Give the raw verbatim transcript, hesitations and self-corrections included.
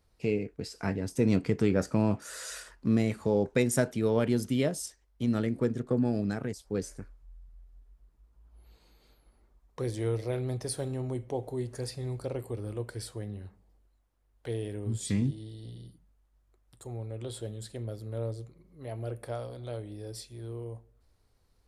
que pues hayas tenido que tú digas como me dejó pensativo varios días y no le encuentro como una respuesta. Pues yo realmente sueño muy poco y casi nunca recuerdo lo que sueño, pero Ok, sí, como uno de los sueños que más me, has- me ha marcado en la vida ha sido